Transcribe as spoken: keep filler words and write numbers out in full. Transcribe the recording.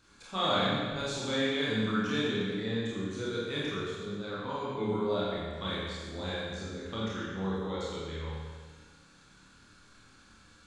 time, Pennsylvania and Virginia began to exhibit interest in their own overlapping claims to lands in the country northwest of the